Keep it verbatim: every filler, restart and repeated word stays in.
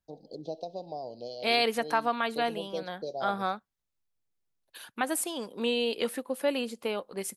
Ele já tava mal, né? É, Aí ele já tava foi, mais todo mundo velhinho, já né? esperava. Aham. Mas assim, me, eu fico feliz de ter desse